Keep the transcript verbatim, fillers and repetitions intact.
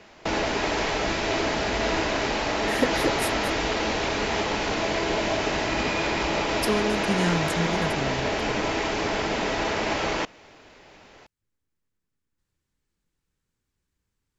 저는 그냥 자기가 좋은 것 같아요.